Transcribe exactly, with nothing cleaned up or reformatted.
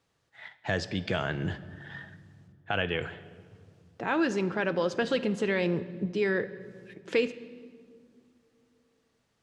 has begun. How'd I do? That was incredible, especially considering, dear Faith